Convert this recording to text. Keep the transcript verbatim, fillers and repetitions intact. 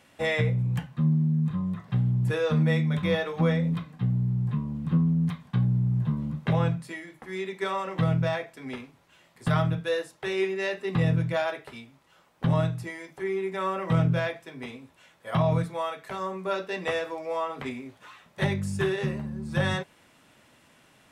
Hey, to make my getaway. One, two, three, they're gonna run back to me, 'cause I'm the best baby that they never gotta keep. One, two, three, they're gonna run back to me. They always wanna come, but they never wanna leave. Exes and